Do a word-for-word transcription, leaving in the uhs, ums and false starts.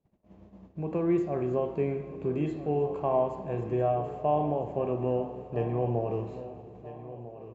Motorists are resorting to these old cars as they are far more affordable than newer models